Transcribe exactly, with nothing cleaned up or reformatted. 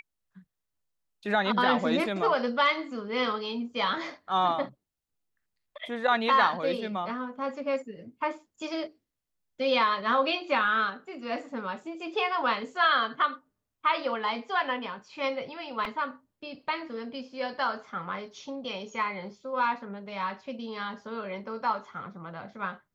就让你染回去吗？是我的班主任，我跟你讲。啊，就是让你染回去吗？然后他最开始，他其实，对呀，然后我跟你讲啊，最主要是什么？星期天的晚上，他他有来转了两圈的，因为晚上必班主任必须要到场嘛，清点一下人数啊什么的呀，确定啊所有人都到场什么的，是吧？